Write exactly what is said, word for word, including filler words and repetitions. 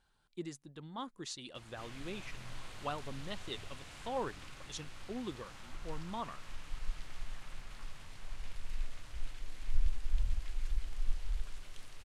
It is the democracy of valuation, while the method of authority is an oligarchy or monarchy.